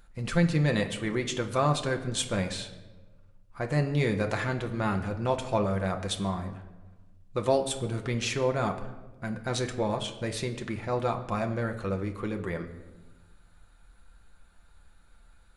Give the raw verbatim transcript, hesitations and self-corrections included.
In twenty minutes we reached a vast open space. I then knew that the hand of man had not hollowed out this mine. The vaults would have been shored up, and as it was, they seemed to be held up by a miracle of equilibrium.